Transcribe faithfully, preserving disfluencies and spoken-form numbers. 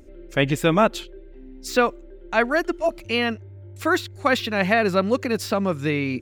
Thank you so much. So I read the book, and first question I had is I'm looking at some of the